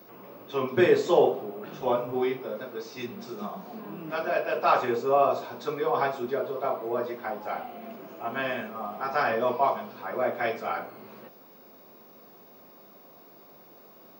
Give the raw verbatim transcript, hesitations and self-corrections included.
准备受苦传福音的那个心智啊。那在在大学的时候，曾利用寒暑假就到国外去开展，阿妹啊，那他也要报名海外开展。